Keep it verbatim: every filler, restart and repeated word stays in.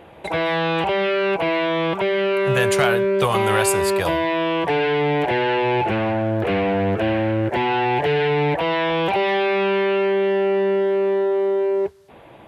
And then try to throw in the rest of the skill.